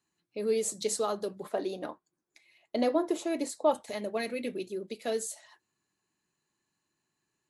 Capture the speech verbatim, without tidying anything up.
who is Gesualdo Bufalino. And I want to show you this quote, and I want to read it with you because